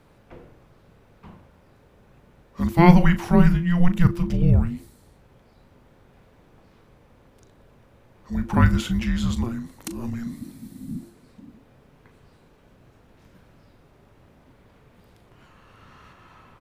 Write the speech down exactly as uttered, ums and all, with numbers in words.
And Father, we pray that you would get the glory. And we pray this in Jesus' name. Amen.